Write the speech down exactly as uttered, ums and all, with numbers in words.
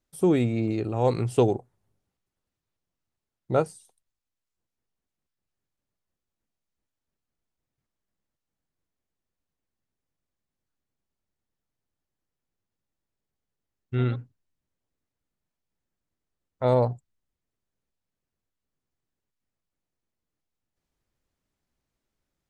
نفسه ي- اللي هو من صغره. بس. امم. اه.